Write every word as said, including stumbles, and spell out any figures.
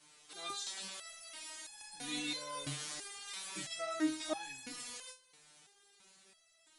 just the uh, economic time.